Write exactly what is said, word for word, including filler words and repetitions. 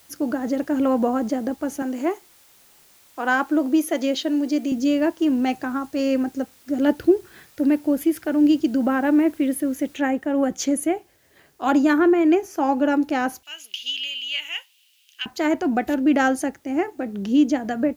इसको गाजर का हलवा बहुत ज़्यादा पसंद है। और आप लोग भी सजेशन मुझे दीजिएगा कि मैं कहाँ पे मतलब गलत हूँ, तो मैं कोशिश करूँगी कि दोबारा मैं फिर से उसे ट्राई करूँ अच्छे से। और यहाँ मैंने सौ ग्राम के आसपास घी ले लिया है। आप चाहे तो बटर भी डाल सकते हैं, बट घी ज़्यादा बेटर